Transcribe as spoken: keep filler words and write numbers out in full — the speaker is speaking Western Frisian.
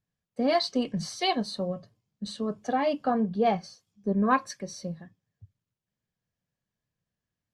Dêr stiet in siggesoart, in soart trijekant gjers, de Noardske sigge.